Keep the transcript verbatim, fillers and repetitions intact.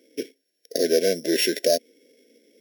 hogy a rendőrség tám